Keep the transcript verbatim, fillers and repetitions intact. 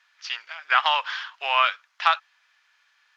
进来，然后我他